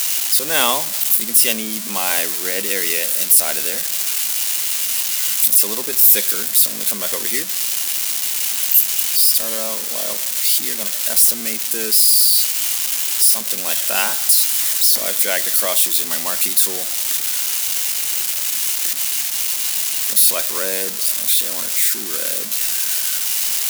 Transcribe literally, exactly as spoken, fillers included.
So now, you can see I need my red area inside of there. It's a little bit thicker, so I'm going to come back over here. Start out while over here. I'm going to estimate this something like that. So I've dragged across using my marquee tool. Select red. Actually, I want a true red.